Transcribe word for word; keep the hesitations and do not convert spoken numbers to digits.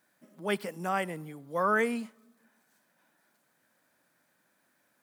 wake at night and you worry.